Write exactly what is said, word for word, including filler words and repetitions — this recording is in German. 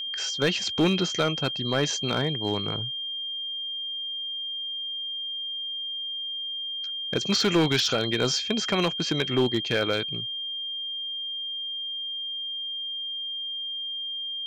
Welches Bundesland hat die meisten Einwohner? Jetzt musst du logisch rangehen. Also ich finde, das kann man noch ein bisschen mit Logik herleiten.